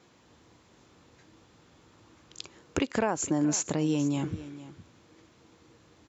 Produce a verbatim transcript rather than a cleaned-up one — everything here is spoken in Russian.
прекрасное настроение